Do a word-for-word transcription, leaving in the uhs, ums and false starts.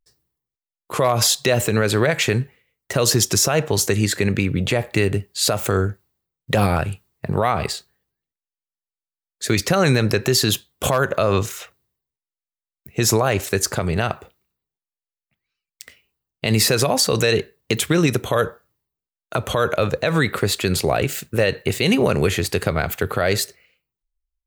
cross, death, and resurrection, tells his disciples that he's going to be rejected, suffer, die, and rise. So he's telling them that this is part of his life that's coming up. And he says also that it, it's really the part, a part of every Christian's life that if anyone wishes to come after Christ,